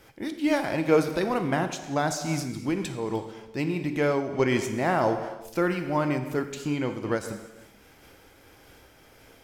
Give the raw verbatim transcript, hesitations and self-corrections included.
Yeah, and it goes, if they want to match last season's win total, they need to go what is now thirty-one and thirteen over the rest of